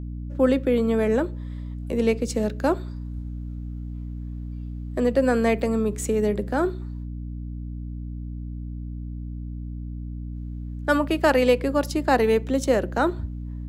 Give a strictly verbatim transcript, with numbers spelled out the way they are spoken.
പുളി പിഴിഞ്ഞ വെള്ളം ഇതിലേക്ക് ചേർക്കാം. എന്നിട്ട് നന്നായിട്ടങ്ങ് മിക്സ് ചെയ്തെടുക്കാം. നമുക്ക് ഈ കറിയിലേക്ക് കുറച്ച് കറിവേപ്പില ചേർക്കാം.